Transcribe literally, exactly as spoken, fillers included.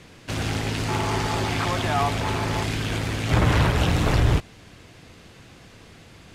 Core down.